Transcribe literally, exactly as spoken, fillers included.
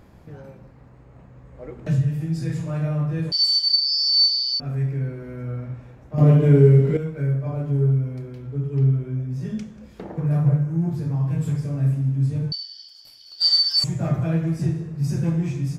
Euh... Allô? J'ai fait une sélection margalantaise avec euh, pas mal de clubs, euh, pas mal d'autres îles, comme la Guadeloupe, c'est marocain, je sais que ça on a fini deuxième. Ensuite, après, avec dix-sept ans, je suis